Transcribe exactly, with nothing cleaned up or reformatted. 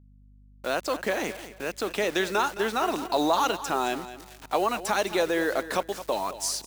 That's okay. That's okay. There's not there's not a, a lot of time. I want to tie together a couple thoughts